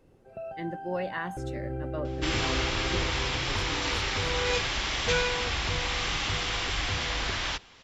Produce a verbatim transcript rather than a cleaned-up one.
And the boy asked her about the meaning.